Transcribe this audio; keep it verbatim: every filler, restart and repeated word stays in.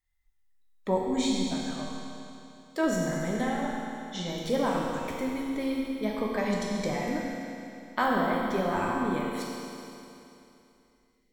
Používat ho. To znamená, že dělám aktivity jako každý den, ale dělám je v